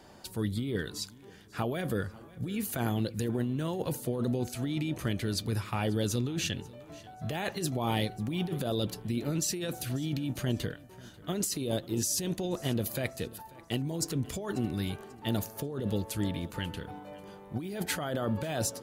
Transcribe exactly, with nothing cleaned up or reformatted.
for years. However, we found there were no affordable three D printers with high resolution. That is why we developed the Uncia three D printer. Uncia is simple and effective, and most importantly, an affordable three D printer. We have tried our best